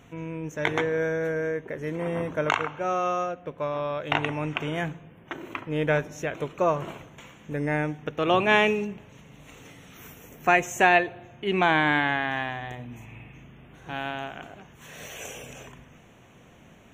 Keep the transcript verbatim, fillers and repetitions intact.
Hmm, saya kat sini kalau pegar tukar enjin mounting lah. Ni dah siap tukar dengan pertolongan Faisal Iman. Ha.